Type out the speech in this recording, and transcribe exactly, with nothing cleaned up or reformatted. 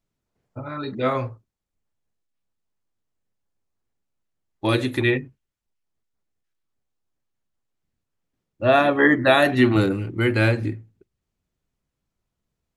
Ah, legal. Pode crer. Ah, verdade, mano. Verdade.